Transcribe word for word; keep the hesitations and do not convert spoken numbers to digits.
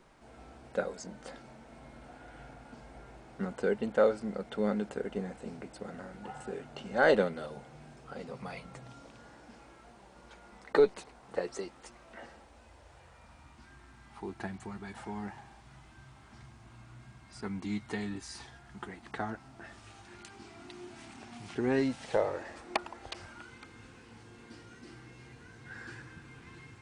thousand. Not thirteen thousand or two hundred thirteen, I think it's one hundred thirty. I don't know. I don't mind. Good, that's it. Full-time four by four. Some details. Great car. Great car.